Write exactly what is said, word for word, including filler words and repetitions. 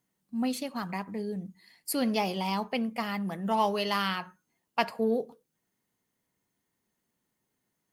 ไม่ใช่ความราบรื่น ส่วนใหญ่แล้วเป็นการเหมือนรอเวลาปะทุ